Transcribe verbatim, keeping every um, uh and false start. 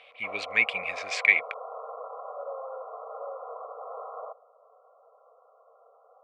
He was making his escape.